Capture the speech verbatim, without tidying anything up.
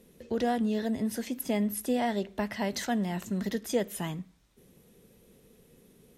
oder Niereninsuffizienz die Erregbarkeit von Nerven reduziert sein.